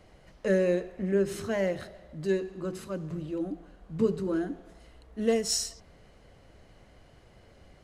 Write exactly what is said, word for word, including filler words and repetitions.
Euh, le frère de Godefroy de Bouillon, Baudouin, laisse